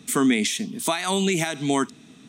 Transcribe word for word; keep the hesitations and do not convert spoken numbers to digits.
information. If I only had more